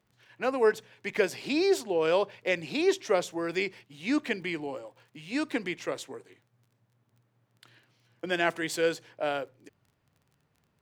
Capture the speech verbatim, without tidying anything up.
In other words, because he's loyal and he's trustworthy, you can be loyal. You can be trustworthy. And then after he says, uh,